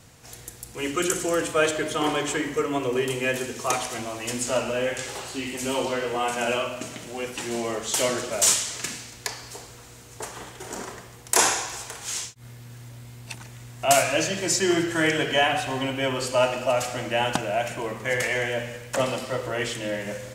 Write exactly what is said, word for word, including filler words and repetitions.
When you put your four inch vice grips on, make sure you put them on the leading edge of the clock spring on the inside layer so you can know where to line that up with your starter pad. Alright, as you can see, we've created a gap so we're going to be able to slide the clock spring down to the actual repair area from the preparation area.